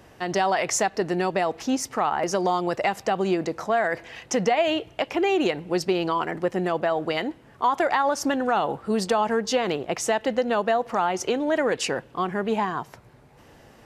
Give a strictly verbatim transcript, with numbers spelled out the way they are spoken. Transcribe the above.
Mandela accepted the Nobel Peace Prize along with F W de Klerk. Today, a Canadian was being honored with a Nobel win. Author Alice Munro, whose daughter Jenny accepted the Nobel Prize in Literature on her behalf.